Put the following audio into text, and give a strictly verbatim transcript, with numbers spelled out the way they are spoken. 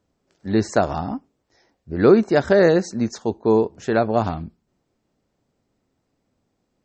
לשרה, ולא התייחס לצחוקו של אברהם.